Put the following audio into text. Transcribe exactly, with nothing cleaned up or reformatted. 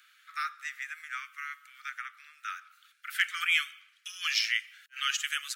de vida melhor para o povo daquela comunidade. Prefeito Lourinhão, hoje nós tivemos